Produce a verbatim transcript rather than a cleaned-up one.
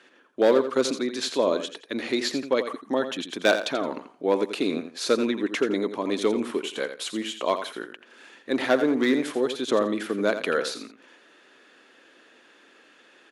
Waller presently dislodged and hastened by quick marches to that town, while the king, suddenly returning upon his own footsteps, reached Oxford, and having reinforced his army from that garrison,